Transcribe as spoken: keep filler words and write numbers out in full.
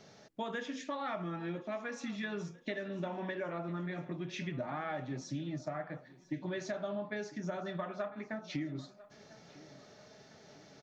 Pô, deixa eu te falar, mano. Eu tava esses dias querendo dar uma melhorada na minha produtividade, assim, saca? E comecei a dar uma pesquisada em vários aplicativos.